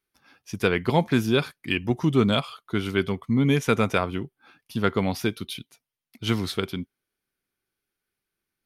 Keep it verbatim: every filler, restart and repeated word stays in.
C'est avec grand plaisir et beaucoup d'honneur que je vais donc mener cette interview qui va commencer tout de suite. Je vous souhaite une